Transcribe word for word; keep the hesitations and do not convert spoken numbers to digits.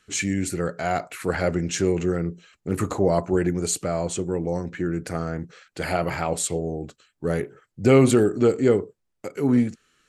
issues that are apt for having children and for cooperating with a spouse over a long period of time to have a household, right? Those are the, you know, we